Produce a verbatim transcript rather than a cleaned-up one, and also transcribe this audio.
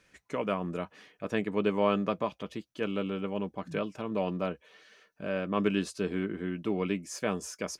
mycket av det andra. Jag tänker på, det var en debattartikel, eller det var nog på Aktuellt häromdagen, där eh, man belyste hur, hur dålig svenska